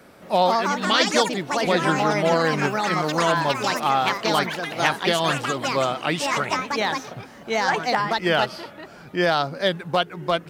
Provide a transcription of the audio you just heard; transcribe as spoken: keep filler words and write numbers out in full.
Oh, uh, my guilty pleasures are more in the, in the realm of, uh, like uh, half gallons like of, uh, half gallons of uh, ice cream. Yes. Yeah. I like that. But, yes. But, yeah, and but but